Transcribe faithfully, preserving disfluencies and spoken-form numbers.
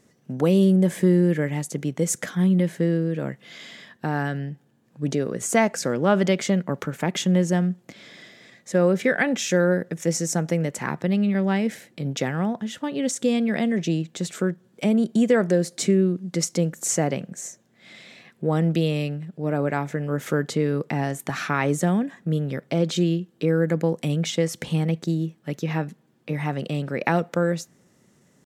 weighing the food, or it has to be this kind of food, or um, we do it with sex or love addiction or perfectionism. So if you're unsure if this is something that's happening in your life in general, I just want you to scan your energy just for any either of those two distinct settings. One being what I would often refer to as the high zone, meaning you're edgy, irritable, anxious, panicky, like you have you're having angry outbursts.